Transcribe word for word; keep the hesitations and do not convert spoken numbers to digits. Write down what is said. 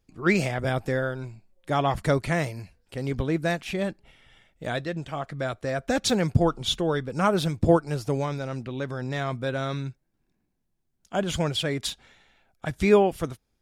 rehab out there and got off cocaine. Can you believe that shit? Yeah, I didn't talk about that. That's an important story, but not as important as the one that I'm delivering now. But um, I just want to say it's, I feel for the